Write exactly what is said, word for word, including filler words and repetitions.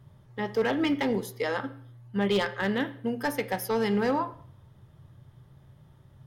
Naturalmente angustiada, María Ana nunca se casó de nuevo.